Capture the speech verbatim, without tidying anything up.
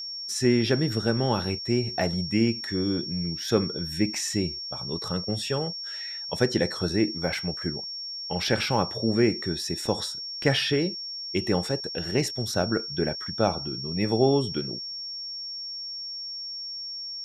s'est jamais vraiment arrêté à l'idée que nous sommes vexés par notre inconscient. En fait, il a creusé vachement plus loin, en cherchant à prouver que ces forces cachées étaient en fait responsables de la plupart de nos névroses, de nos